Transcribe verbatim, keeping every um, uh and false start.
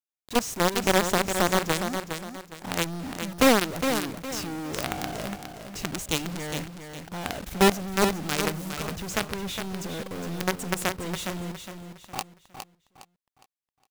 just slowly get ourselves settled in. I'm very lucky to, uh, to be staying here. Uh, for those of you who might have gone through separations or, or in the midst of a separation,